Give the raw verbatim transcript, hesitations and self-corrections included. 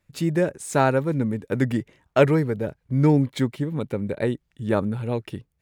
ꯀꯣꯆꯤꯗ ꯁꯥꯔꯕ ꯅꯨꯃꯤꯠ ꯑꯗꯨꯒꯤ ꯑꯔꯣꯏꯕꯗ ꯅꯣꯡ ꯆꯨꯈꯤꯕ ꯃꯇꯝꯗ ꯑꯩ ꯌꯥꯝꯅ ꯍꯔꯥꯎꯈꯤ꯫